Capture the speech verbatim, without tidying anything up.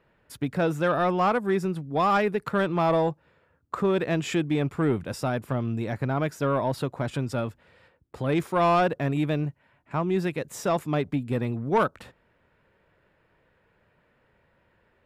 It's because there are a lot of reasons why the current model could and should be improved. Aside from the economics, there are also questions of play fraud and even how music itself might be getting warped.